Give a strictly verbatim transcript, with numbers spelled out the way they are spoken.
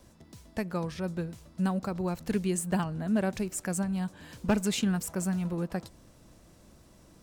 tego, żeby nauka była w trybie zdalnym, raczej wskazania, bardzo silne wskazania były takie,